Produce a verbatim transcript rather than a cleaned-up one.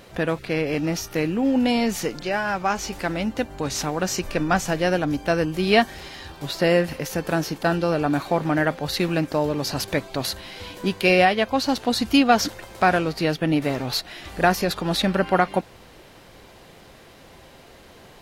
Espero que en este lunes, ya básicamente, pues ahora sí que más allá de la mitad del día, usted esté transitando de la mejor manera posible en todos los aspectos y que haya cosas positivas para los días venideros. Gracias como siempre por acompañarnos.